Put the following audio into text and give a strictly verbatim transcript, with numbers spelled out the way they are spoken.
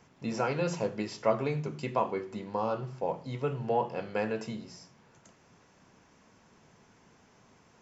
designers have been struggling to keep up with demand for even more amenities